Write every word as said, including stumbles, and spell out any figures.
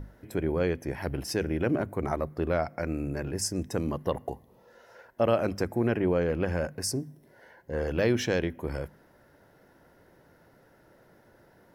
رواية حبل سري لم أكن على اطلاع أن الاسم تم طرقه. أرى أن تكون الرواية لها اسم لا يشاركها